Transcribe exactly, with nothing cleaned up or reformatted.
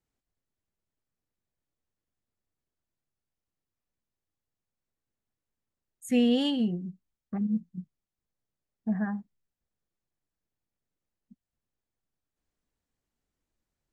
Sí. Mm. Ajá.